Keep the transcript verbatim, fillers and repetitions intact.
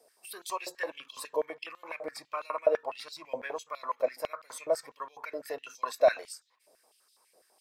sensores térmicos se convirtieron en la principal arma de policías y bomberos para localizar a personas que provocan incendios forestales.